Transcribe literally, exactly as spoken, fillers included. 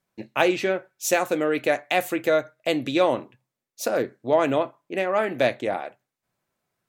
in Asia, South America, Africa, and beyond. So why not in our own backyard?